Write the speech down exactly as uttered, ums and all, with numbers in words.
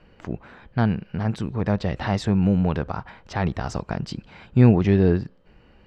服。那男主回到家里，他还是会默默的把家里打扫干净，因为我觉得